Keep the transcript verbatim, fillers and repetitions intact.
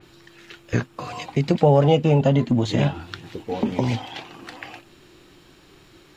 Oh, itu powernya itu yang tadi tuh bos ya? Ya, itu powernya. Oh.